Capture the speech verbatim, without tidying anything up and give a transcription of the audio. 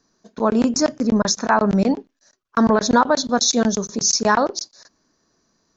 S'actualitza trimestralment amb les noves versions oficials